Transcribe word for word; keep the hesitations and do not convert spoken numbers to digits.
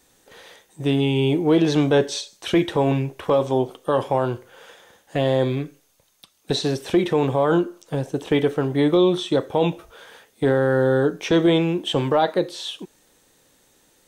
The Wheels and Bits three-tone twelve volt air horn. Um, this is a three-tone horn with the three different bugles, your pump, your tubing, some brackets.